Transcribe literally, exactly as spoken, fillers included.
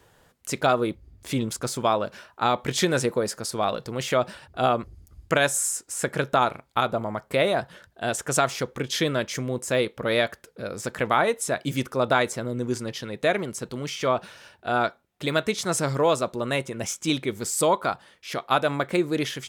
цікавий фільм скасували, а причина, з якої скасували. Тому що е, прес-секретар Адама Маккея е, сказав, що причина, чому цей проєкт е, закривається і відкладається на невизначений термін, це тому, що е, кліматична загроза планеті настільки висока, що Адам Маккей вирішив,